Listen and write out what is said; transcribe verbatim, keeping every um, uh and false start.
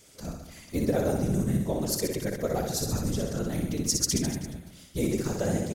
था। इंदिरा गांधी ने उन्हें कांग्रेस के टिकट पर राज्यसभा भेजा था उन्नीस सौ उनहत्तर में। यही दिखाता है कि